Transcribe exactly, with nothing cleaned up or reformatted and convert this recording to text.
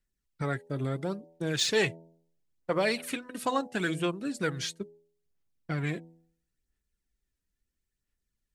karakterlerden. Ee, şey, ya ben ilk filmini falan televizyonda izlemiştim. Yani